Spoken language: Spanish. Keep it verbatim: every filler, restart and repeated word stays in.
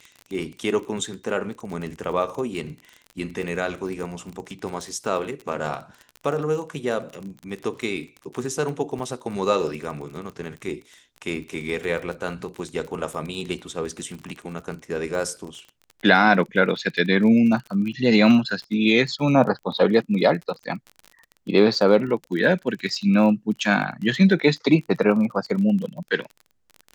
eh, quiero concentrarme como en el trabajo y en, y en tener algo, digamos, un poquito más estable para, para luego que ya mm, me toque, pues estar un poco más acomodado, digamos, ¿no? No tener que, que, que guerrearla tanto, pues ya con la familia y tú sabes que eso implica una cantidad de gastos. Claro, claro, o sea, tener una familia, digamos así, es una responsabilidad muy alta, o sea, y debes saberlo cuidar, porque si no, pucha, yo siento que es triste traer un hijo hacia el mundo, ¿no? Pero